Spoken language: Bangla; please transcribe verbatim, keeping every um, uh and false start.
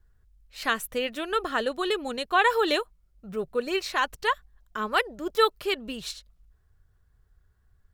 স্বাস্থ্যের জন্য ভালো বলে মনে করা হলেও ব্রোকোলির স্বাদটা আমার দু'চক্ষের বিষ।